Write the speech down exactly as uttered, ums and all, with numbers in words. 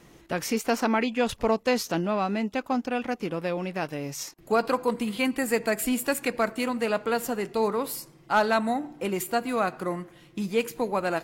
Taxistas amarillos protestan nuevamente contra el retiro de unidades. Cuatro contingentes de taxistas que partieron de la Plaza de Toros, Álamo, el Estadio Akron y Expo Guadalajara